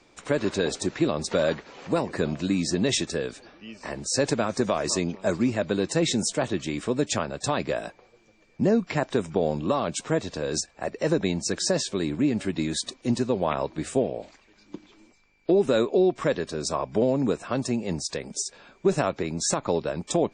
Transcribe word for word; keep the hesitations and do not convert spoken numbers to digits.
Creditors to Pilansberg welcomed Li's initiative and set about devising a rehabilitation strategy for the China tiger. No captive-born large predators had ever been successfully reintroduced into the wild before. Although all predators are born with hunting instincts, without being suckled and taught